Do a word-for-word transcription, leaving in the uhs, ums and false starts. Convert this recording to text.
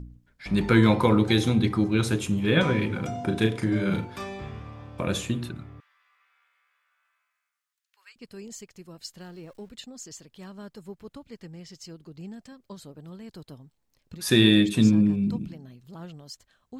Je n'ai pas eu encore l'occasion de découvrir cet univers et euh, peut-être que euh, par la suite. Повеќето инсекти во Австралија обично се среќаваат во потоплите месеци од годината, особено летото. C'est une,